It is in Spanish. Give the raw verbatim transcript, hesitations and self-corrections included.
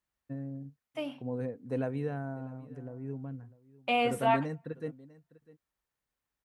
Sí, como de, de la vida, de la vida humana, pero también exacto. entretenimiento.